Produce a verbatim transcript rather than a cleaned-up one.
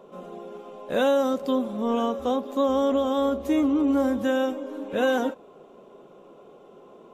يا طهر قطرات الندى يا